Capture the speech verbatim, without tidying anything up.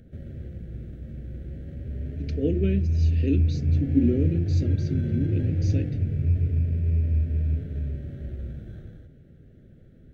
It always helps to be learning something new and exciting.